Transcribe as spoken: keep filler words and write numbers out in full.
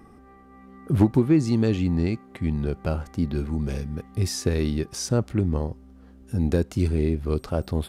Vous pouvez imaginer qu'une partie de vous-même essaye simplement d'attirer votre attention